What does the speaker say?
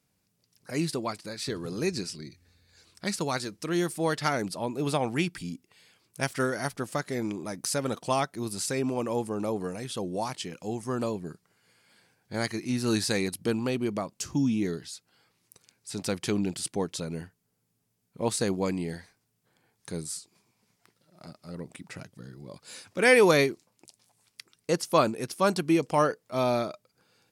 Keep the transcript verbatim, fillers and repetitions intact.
I used to watch that shit religiously. I used to watch it three or four times. On It was on repeat. After after fucking like seven o'clock, it was the same one over and over. And I used to watch it over and over. And I could easily say it's been maybe about two years since I've tuned into SportsCenter. I'll say one year because I, I don't keep track very well. But anyway, it's fun. It's fun to be a part uh,